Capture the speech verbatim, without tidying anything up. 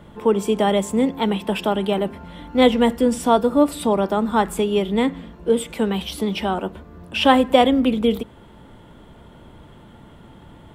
Polis idarəsinin əməkdaşları gəlib. Nəcməddin Sadıqov sonradan hadisə yerinə öz köməkçisini çağırıb. Şahidlərin bildirdiyi